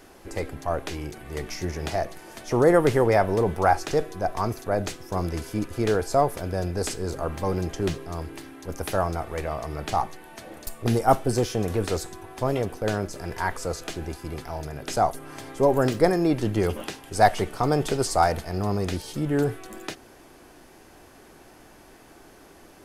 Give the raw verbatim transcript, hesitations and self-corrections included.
Take apart the, the extrusion head. So right over here we have a little brass tip that unthreads from the heat heater itself, and then this is our Bowden tube um, with the ferrule nut right on the top. In the up position, it gives us plenty of clearance and access to the heating element itself. So what we're going to need to do is actually come into the side, and normally the heater